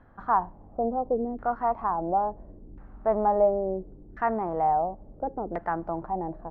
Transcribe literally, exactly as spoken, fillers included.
ค่ะคุณพ่อคุณแม่ก็แค่ถามว่าเป็นมะเร็งขั้นไหนแล้วก็ตอบไปตามตรงแค่นั้นค่ะ